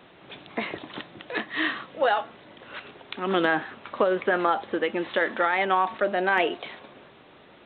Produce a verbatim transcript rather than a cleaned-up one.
Well, I'm going to close them up so they can start drying off for the night.